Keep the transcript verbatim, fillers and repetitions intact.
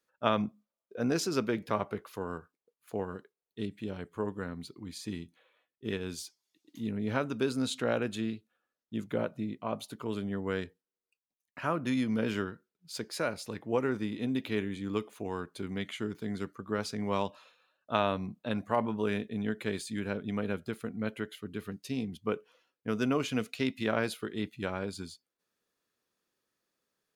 Um, and this is a big topic for for A P I programs that we see is, you know, you have the business strategy, you've got the obstacles in your way. How do you measure success? Like, what are the indicators you look for to make sure things are progressing well? Um, and probably in your case, you'd have you might have different metrics for different teams. But you know, the notion of K P Is for A P Is is